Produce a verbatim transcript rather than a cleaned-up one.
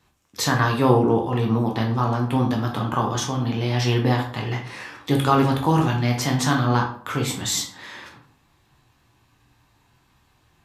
Sana joulu oli muuten vallan tuntematon rouva Swannille ja Gilbertelle, jotka olivat korvanneet sen sanalla Christmas.